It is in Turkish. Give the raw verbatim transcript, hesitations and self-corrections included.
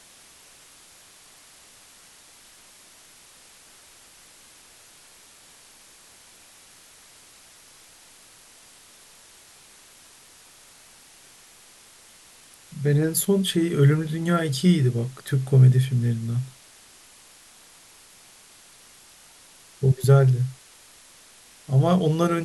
Ben en son şey Ölümlü Dünya ikiydi bak, Türk komedi filmlerinden. O güzeldi. Ama ondan